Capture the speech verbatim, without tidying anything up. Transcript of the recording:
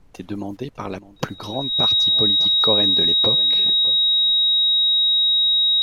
était demandé par la plus grande partie politique coréenne de l'époque,